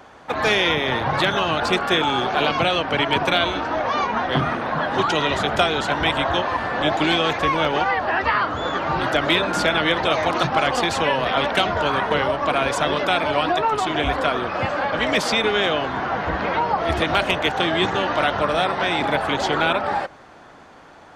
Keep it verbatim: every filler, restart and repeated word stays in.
Ya no existe el alambrado perimetral en muchos de los estadios en México, incluido este nuevo. Y también se han abierto las puertas para acceso al campo de juego para desagotar lo antes posible el estadio. A mí me sirve oh, esta imagen que estoy viendo para acordarme y reflexionar